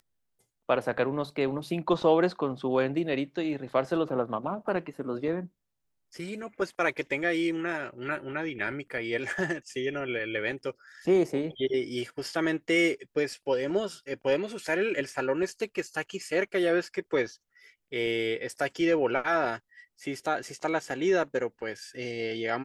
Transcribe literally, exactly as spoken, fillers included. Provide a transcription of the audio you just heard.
para sacar unos, ¿qué? Unos cinco sobres con su buen dinerito y rifárselos a las mamás para que se los lleven. Sí, no, pues para que tenga ahí una, una, una dinámica y el, sí, ¿no? el, el evento. Sí, sí. Y, y justamente, pues podemos, eh, podemos usar el, el salón este que está aquí cerca, ya ves que pues eh, está aquí de volada. Sí está, sí está la salida, pero pues eh, llegamos